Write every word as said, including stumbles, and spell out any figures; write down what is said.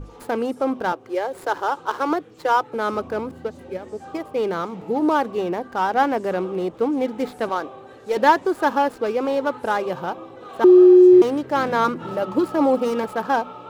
समीपं प्राप्य सः अहमद चाप् नामकं स्वस्य मुख्यसेनां भूमार्गेण कारानगरं नेतुं निर्दिष्टवान्। यदा तु सः स्वयमेव प्रायः सैनिकानां लघुसमूहेन सह